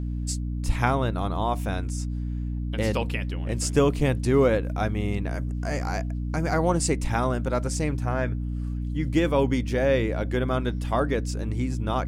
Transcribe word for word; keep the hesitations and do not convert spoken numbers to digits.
talent on offense and, and still can't do anything. And still can't do it. I mean, I I I, I want to say talent, but at the same time, you give O B J a good amount of targets, and he's not